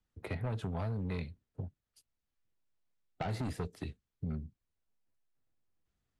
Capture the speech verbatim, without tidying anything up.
이렇게 해가지고 하는 게 또 맛이 있었지. 음.